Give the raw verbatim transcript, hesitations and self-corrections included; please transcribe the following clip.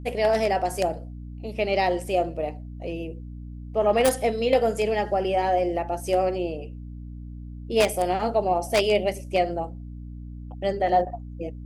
se creó desde la pasión, en general, siempre. Y por lo menos en mí lo considero una cualidad de la pasión y, y eso, ¿no? Como seguir resistiendo frente a la adversidad.